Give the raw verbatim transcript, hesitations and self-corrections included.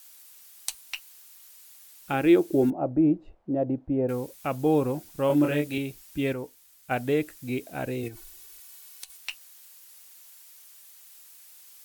Ariyo kuom abich nyadi piero aboro romre gi piero adek gi ariyo.